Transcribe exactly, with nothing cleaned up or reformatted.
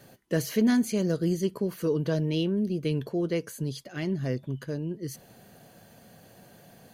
Das finanzielle Risiko für Unternehmen, die den Kodex nicht einhalten können, ist